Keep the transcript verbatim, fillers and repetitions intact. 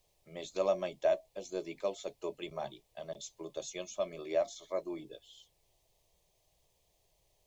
Més de la meitat es dedica al sector primari, en explotacions familiars reduïdes.